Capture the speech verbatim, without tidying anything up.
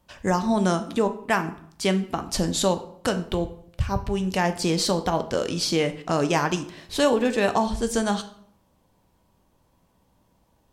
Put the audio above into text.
然后呢又让肩膀承受更多他不应该接受到的一些呃压力，所以我就觉得哦，这真的